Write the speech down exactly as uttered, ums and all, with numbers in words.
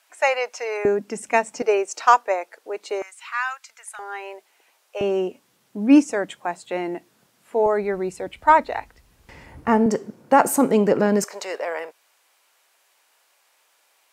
Excited to discuss today's topic, which is how to design a research question for your research project. And that's something that learners can do at their own